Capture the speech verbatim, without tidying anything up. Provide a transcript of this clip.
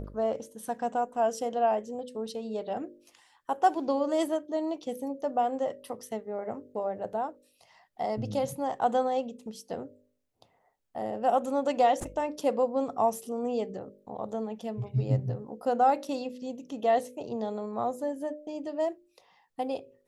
ve işte sakatat tarzı şeyler haricinde çoğu şeyi yerim. Hatta bu doğu lezzetlerini kesinlikle ben de çok seviyorum bu arada. Ee, bir keresinde Adana'ya gitmiştim. Ee, ve Adana'da gerçekten kebabın aslını yedim. O Adana kebabı yedim. O kadar keyifliydi ki gerçekten inanılmaz lezzetliydi ve hani